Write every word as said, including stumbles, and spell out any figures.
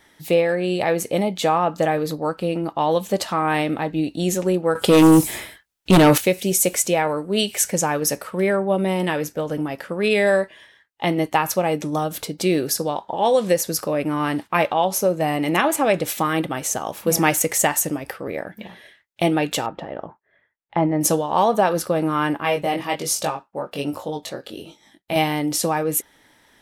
very, I was in a job that I was working all of the time. I'd be easily working, you know, fifty, sixty hour weeks because I was a career woman. I was building my career and that that's what I'd love to do. So while all of this was going on, I also then, and that was how I defined myself, was yeah. my success in my career yeah. and my job title. And then so while all of that was going on, I then had to stop working cold turkey. And so I was